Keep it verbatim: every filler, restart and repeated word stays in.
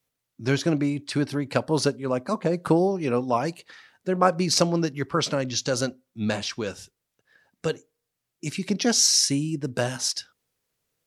there's going to be two or three couples that you're like, okay, cool. You know, like there might be someone that your personality just doesn't mesh with. But if you can just see the best,